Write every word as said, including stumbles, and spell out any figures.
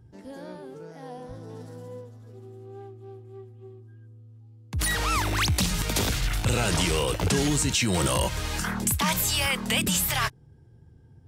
Radio douăzeci și unu. Stație de distracție.